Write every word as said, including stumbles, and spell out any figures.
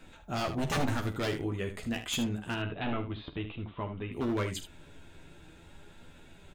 Uh, we didn't have a great audio connection, and Emma was speaking from the always